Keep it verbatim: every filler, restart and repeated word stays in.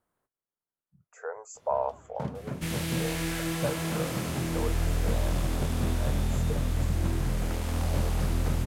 Trim spa formerly contained Bedford, North Carolina, United States.